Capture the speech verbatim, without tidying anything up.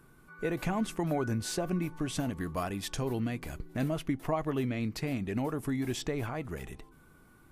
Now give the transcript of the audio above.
It accounts for more than seventy percent of your body's total makeup and must be properly maintained in order for you to stay hydrated.